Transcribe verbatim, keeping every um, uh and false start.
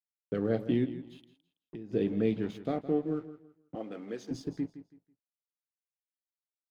The refuge is a major stopover on the Mississippi